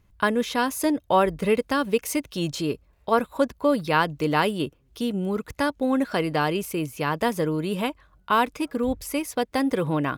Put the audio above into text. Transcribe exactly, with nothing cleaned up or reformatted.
अनुशासन और दृढ़ता विकसित कीजिए और खुद को याद दिलाइए कि मूर्खतापूर्ण खरीदारी से ज़्यादा ज़रूरी है आर्थिक रूप से स्वतंत्र होना।